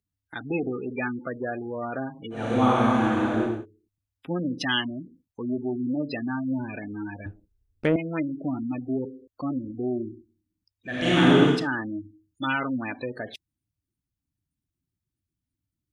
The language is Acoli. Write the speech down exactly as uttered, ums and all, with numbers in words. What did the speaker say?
Abedo i gang pa jal wora i awaka. Puni cani oyubo wi mejana ngara ngara. Pe ngweny kwon madit koni bor. Latin awobi cani maro ngwete ka